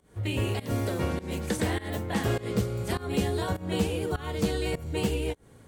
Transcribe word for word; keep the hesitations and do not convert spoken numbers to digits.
me and don't make a stand about it. Tell me you love me, why did you leave me?